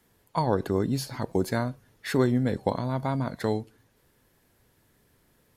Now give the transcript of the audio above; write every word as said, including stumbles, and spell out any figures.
奥尔德伊斯塔国家是位于美国阿拉巴马州